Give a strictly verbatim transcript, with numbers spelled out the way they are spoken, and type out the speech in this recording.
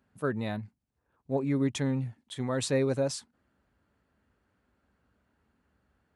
Ferdinand, won't you return to Marseille with us?